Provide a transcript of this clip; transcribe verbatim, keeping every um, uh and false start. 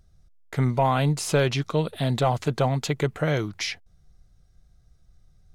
Combined surgical and orthodontic approach.